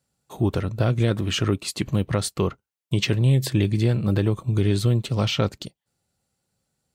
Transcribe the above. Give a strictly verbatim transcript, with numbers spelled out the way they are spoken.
Хутор, да оглядывай широкий степной простор, не чернеются ли где на далеком горизонте лошадки.